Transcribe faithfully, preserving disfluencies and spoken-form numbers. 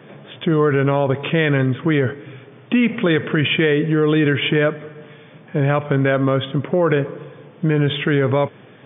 Stewart and all the canons, we are deeply appreciate your leadership in helping that most important ministry of up.